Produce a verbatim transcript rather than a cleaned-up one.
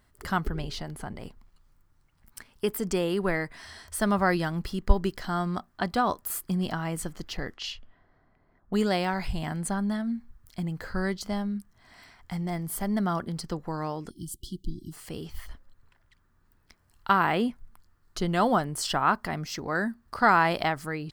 Confirmation Sunday. It's a day where some of our young people become adults in the eyes of the church. We lay our hands on them and encourage them, and then send them out into the world as people of faith. I, to no one's shock, I'm sure, cry every